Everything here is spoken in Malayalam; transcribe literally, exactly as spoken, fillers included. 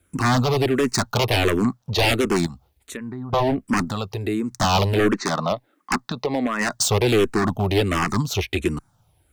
ഭാഗവതരുടെ ചക്രതാളവും ജാഗതയും ചെണ്ടയുടെയും മദ്ദളത്തിന്റെയും താളങ്ങളോട് ചേർന്ന് അത്യുത്തമമായ സ്വരലയത്തോടു കൂടിയ നാദം സൃഷ്ടിക്കുന്നു.